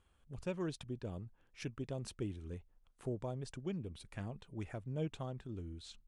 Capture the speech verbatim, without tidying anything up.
Whatever is to be done should be done speedily, for by Mister Wyndham's account we have no time to lose.